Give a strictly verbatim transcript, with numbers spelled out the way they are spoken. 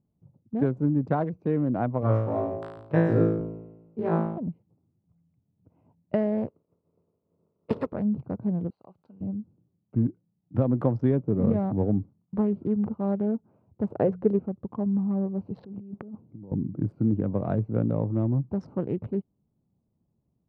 Ne? Das sind die Tagesthemen einfach. Ja. Äh, ich habe eigentlich gar keine Lust aufzunehmen. Wie, damit kommst du jetzt, oder ja, was? Warum? Weil ich eben gerade das Eis geliefert bekommen habe, was ich so liebe. Warum isst du nicht einfach Eis während der Aufnahme? Das ist voll eklig.